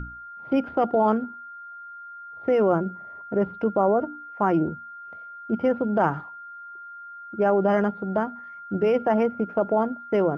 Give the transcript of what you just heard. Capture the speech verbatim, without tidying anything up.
Six upon seven raise to power five. इथे सुद्धा या उदाहरणात सुद्धा बेस आहे सिक्स अपॉन सेवन.